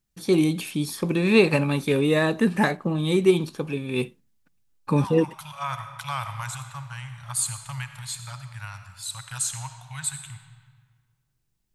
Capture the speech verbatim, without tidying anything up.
Seria difícil sobreviver, cara, mas eu ia tentar com unha e dente sobreviver. Com Não, certeza. claro, claro, mas eu também, assim, eu também tô em cidade grande. Só que assim, uma coisa que